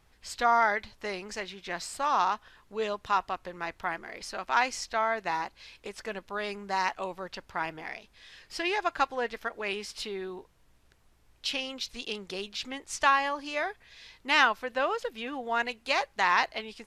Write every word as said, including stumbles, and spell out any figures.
starred things, as you just saw, will pop up in my primary. So if I star that, it's going to bring that over to primary. So you have a couple of different ways to change the engagement style here. Now, for those of you who want to get that, and you can